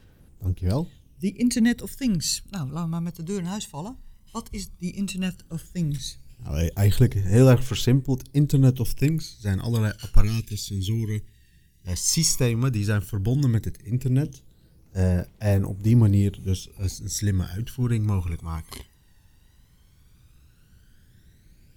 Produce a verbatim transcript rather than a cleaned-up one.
Dankjewel. The Internet of Things. Nou, laten we maar met de deur in huis vallen. Wat is the Internet of Things? Nou, eigenlijk heel erg versimpeld. Internet of Things zijn allerlei apparaten, sensoren, uh, systemen die zijn verbonden met het internet. Uh, en op die manier dus een slimme uitvoering mogelijk maken.